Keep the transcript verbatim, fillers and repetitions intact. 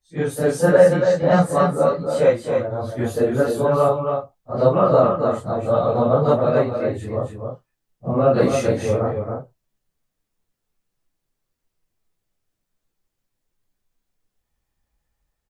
gösterseler işte en fazla iki ay sonra gösterirler. Sonra adamlar da arkadaşlar, adamların da para ihtiyacı var. Onlar da iş yapıyorlar.